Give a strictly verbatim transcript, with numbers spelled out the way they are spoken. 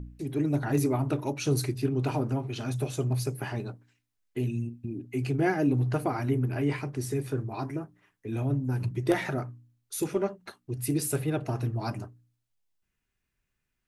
بتقول انك عايز يبقى عندك اوبشنز كتير متاحه قدامك، مش عايز تحصر نفسك في حاجه. الاجماع اللي متفق عليه من اي حد سافر معادله، اللي هو انك بتحرق سفنك وتسيب السفينه بتاعت المعادله.